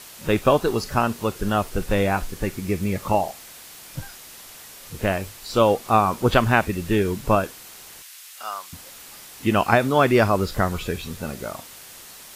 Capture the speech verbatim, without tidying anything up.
they felt it was conflict enough that they asked if they could give me a call. Okay, so, um, which I'm happy to do, but, um, you know, I have no idea how this conversation is going to go.